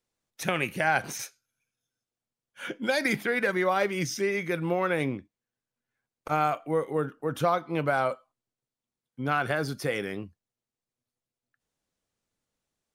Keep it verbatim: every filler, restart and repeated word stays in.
Tony Katz. ninety-three W I B C, good morning. Uh, we're, we're, we're talking about not hesitating.